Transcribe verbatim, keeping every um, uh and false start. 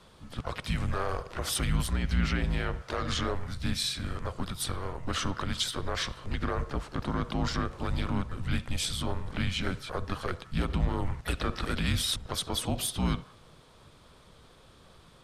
активно профсоюзные движения. Также здесь находится большое количество наших мигрантов, которые тоже планируют в летний сезон приезжать, отдыхать. Я думаю, этот рейс поспособствует